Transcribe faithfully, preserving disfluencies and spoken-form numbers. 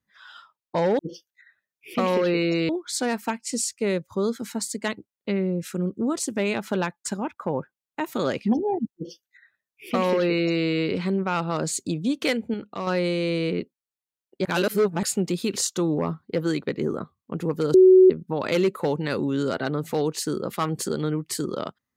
Og, og øh, så har jeg faktisk øh, prøvet for første gang øh, for nogle uger tilbage at få lagt tarotkort af Frederik. Mm. Og øh, han var her også i weekenden, og øh, jeg har aldrig fået sådan det helt store, jeg ved ikke hvad det hedder, og du har været, hvor alle kortene er ude, og der er noget fortid og fremtid og noget nutid, og